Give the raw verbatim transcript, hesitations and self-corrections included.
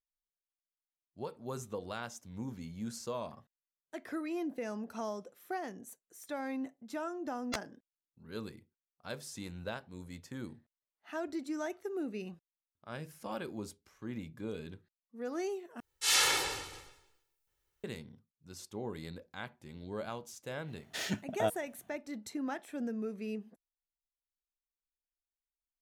What was the last movie you saw? A Korean film called Friends, starring Jang Dong-gun. Really? I've seen that movie too. How did you like the movie? I thought it was pretty good. Really? Kidding. The story and acting were outstanding. I guess I expected too much from the movie.